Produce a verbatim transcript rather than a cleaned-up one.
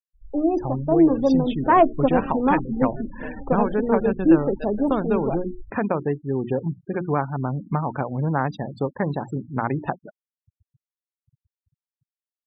从我有兴趣的，我觉得好看的跳舞，然后我就跳跳跳跳，跳完之后我就看到这一支，我觉得嗯这个图案还蛮蛮好看，我就拿起来之后看一下是哪里产的。